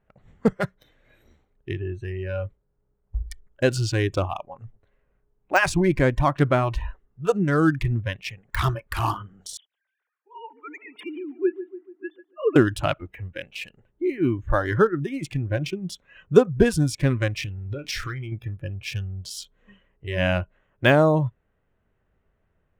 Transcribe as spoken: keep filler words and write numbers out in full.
It is a, uh, let's just say it's a hot one. Last week I talked about the nerd convention, Comic Cons. Well, I'm going to continue with this other type of convention. You've probably heard of these conventions. The business convention, the training conventions. Yeah, now,